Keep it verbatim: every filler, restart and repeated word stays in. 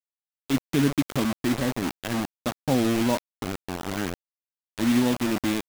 it's going to become too heavy, and the whole lot's going to fall down, and you are going to be